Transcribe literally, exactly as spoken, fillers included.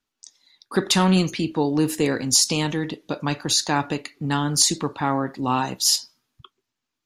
Kryptonian people live there in standard but microscopic, non-superpowered lives.